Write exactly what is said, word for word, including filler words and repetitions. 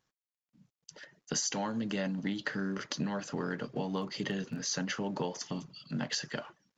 The storm again recurved northward while located in the central Gulf of Mexico.